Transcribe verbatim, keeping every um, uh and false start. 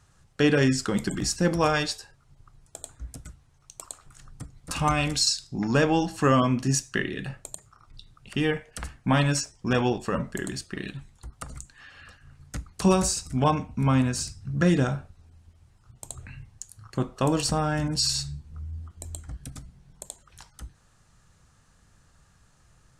beta is going to be stabilized times level from this period here minus level from previous period plus one minus beta, put dollar signs,